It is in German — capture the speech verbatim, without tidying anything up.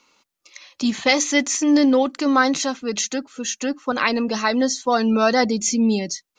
Die festsitzende Notgemeinschaft wird Stück für Stück von einem geheimnisvollen Mörder dezimiert.